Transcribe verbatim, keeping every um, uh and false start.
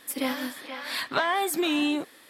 Возьми